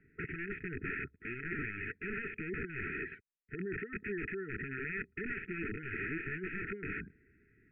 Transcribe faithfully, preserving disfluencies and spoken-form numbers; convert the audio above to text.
From your factory trip to interstate battery and